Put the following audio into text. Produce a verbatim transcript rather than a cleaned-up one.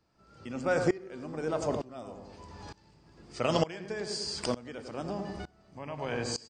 Y nos va a decir el nombre del afortunado. Fernando Morientes, cuando quieras, Fernando. Bueno, pues